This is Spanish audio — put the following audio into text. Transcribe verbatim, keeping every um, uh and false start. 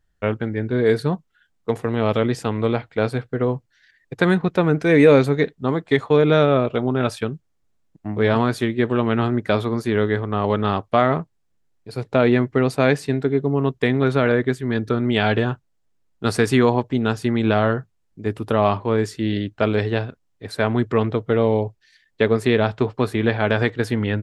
al pendiente de eso conforme va realizando las clases, pero es también justamente debido a eso que no me quejo de la remuneración. Ujú. Podríamos decir que por lo menos en mi caso considero que es una buena paga. Eso está bien, pero sabes, siento que como no tengo esa área de crecimiento en mi área, no sé si vos opinás similar de tu trabajo, de si tal vez ya sea muy pronto, pero ya consideras tus posibles áreas de crecimiento.